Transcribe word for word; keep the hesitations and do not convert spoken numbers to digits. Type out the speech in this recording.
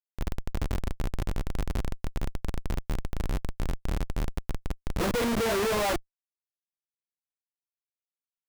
One thing you gotta realize